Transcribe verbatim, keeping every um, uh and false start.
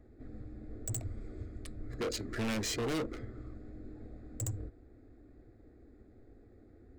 I've got some printouts set up.